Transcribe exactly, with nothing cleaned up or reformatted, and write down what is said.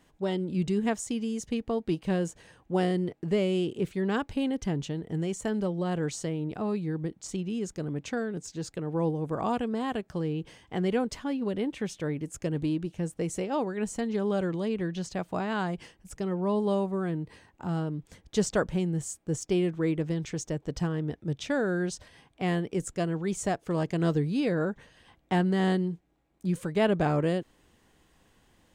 when you do have C Ds, people, because when they, if you're not paying attention and they send a letter saying, oh, your C D is going to mature and it's just going to roll over automatically, and they don't tell you what interest rate it's going to be because they say, oh, we're going to send you a letter later, just F Y I, it's going to roll over and um, just start paying this the stated rate of interest at the time it matures, and it's going to reset for like another year, and then you forget about it.